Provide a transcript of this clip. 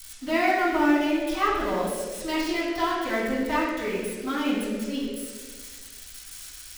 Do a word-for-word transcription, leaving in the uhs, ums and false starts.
They're bombarding capitals, smashing up dockyards and factories, mines and fleets.